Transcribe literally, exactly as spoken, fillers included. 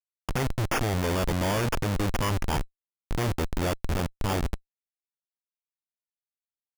Making sure will let a large and good contact. Perfect resident type.